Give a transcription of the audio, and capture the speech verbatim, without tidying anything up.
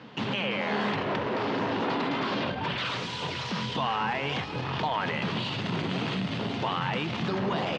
Air by Onyx. By the way.